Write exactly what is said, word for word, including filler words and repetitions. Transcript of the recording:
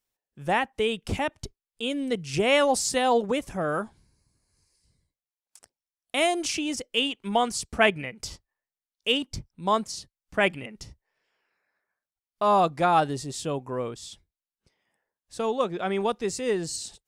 that they kept in the jail cell with her, and she's eight months pregnant. Eight months pregnant. Oh, God, this is so gross. So, look, I mean, what this is,